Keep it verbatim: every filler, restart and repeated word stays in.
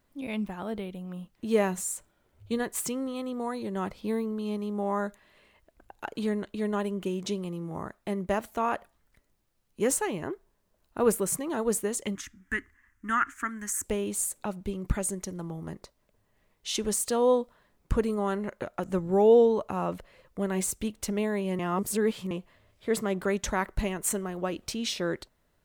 You're invalidating me. Yes. You're not seeing me anymore. You're not hearing me anymore. You're, you're not engaging anymore. And Bev thought, yes, I am. I was listening. I was this. And but not from the space of being present in the moment. She was still putting on the role of, when I speak to Mary and now I'm Zurich, here's my gray track pants and my white t-shirt.